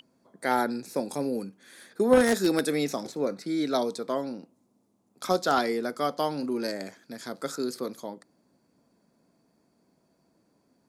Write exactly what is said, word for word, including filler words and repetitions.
การส่งข้อมูลคือว่าง่ายคือมันจะมีสองส่วนที่เราจะต้องเข้าใจแล้วก็ต้องดูแลนะครับก็คือส่วนของ